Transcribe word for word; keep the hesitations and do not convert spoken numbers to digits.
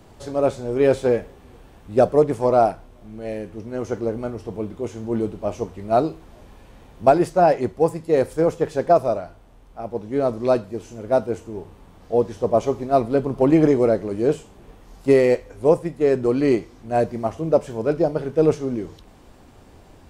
Σήμερα συνεδρίασε για πρώτη φορά με τους νέους εκλεγμένους στο Πολιτικό Συμβούλιο του Πασόκ Κινάλ. Μάλιστα υπόθηκε ευθέως και ξεκάθαρα από τον κύριο Ανδρουλάκη και τους συνεργάτες του ότι στο Πασόκ Κινάλ βλέπουν πολύ γρήγορα εκλογές και δόθηκε εντολή να ετοιμαστούν τα ψηφοδέλτια μέχρι τέλος Ιουλίου.